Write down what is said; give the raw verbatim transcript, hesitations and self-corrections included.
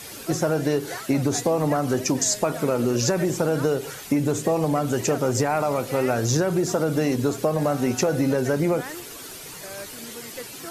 سره د دوستانو منځ چوک سپک کړل ژبې سره د دوستانو منځ چاته زیاړه وکړه ژبې سره د دوستانو منځ چا دی لزري وکړه